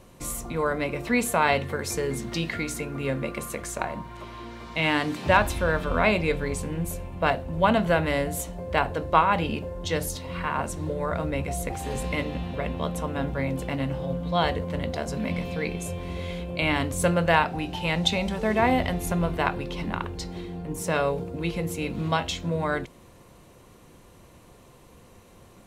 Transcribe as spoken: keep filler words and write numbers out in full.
your omega three side versus decreasing the omega six side. And that's for a variety of reasons, but one of them is that the body just has more omega sixes in red blood cell membranes and in whole blood than it does omega threes. And some of that we can change with our diet, and some of that we cannot. And so we can see much more